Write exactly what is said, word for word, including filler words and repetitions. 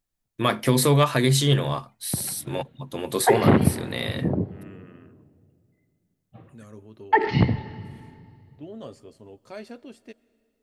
まあ競争が激しいのは、すも、もともとそうなんですよね。うーん。なるほど。どうなんですか、その会社として